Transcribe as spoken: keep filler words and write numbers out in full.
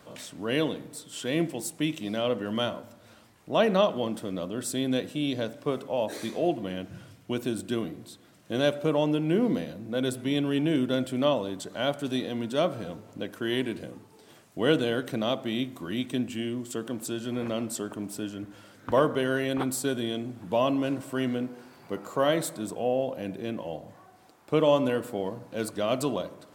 railings, shameful speaking out of your mouth. Lie not one to another, seeing that he hath put off the old man with his doings, and hath put on the new man, that is being renewed unto knowledge, after the image of him that created him. Where there cannot be Greek and Jew, circumcision and uncircumcision, barbarian and Scythian, bondman, freeman, but Christ is all and in all. Put on, therefore, as God's elect,